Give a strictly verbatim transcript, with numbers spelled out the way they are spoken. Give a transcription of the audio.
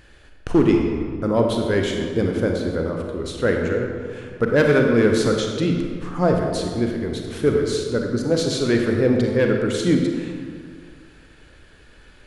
Putty, an observation inoffensive enough to a stranger, but evidently of such deep private significance to Phyllis that it was necessary for him to head a pursuit